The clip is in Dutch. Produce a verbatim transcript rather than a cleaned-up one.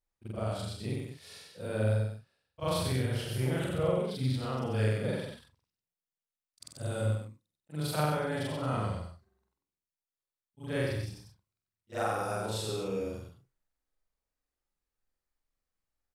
de basis Dick. Uh, Pasveer heeft zijn vinger gebroken, die is een aantal weken weg. Uh, en dan staat er ineens van namen. Hoe deed hij het? Ja, hij was... Uh,